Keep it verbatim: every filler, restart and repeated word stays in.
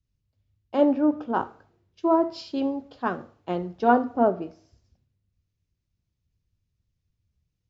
Andrew Clarke, Chua Chim Kang, and John Purvis.